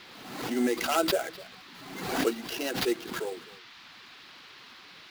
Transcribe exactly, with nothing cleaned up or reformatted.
You can make contact, but you can't take control.